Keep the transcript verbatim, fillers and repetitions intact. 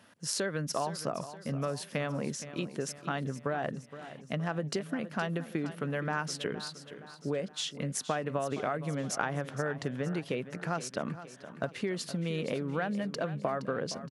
The servants also, in most families, eat this kind of bread, and have a different kind of food from their masters, which, in spite of all the arguments I have heard to vindicate the custom, appears to me a remnant of barbarism.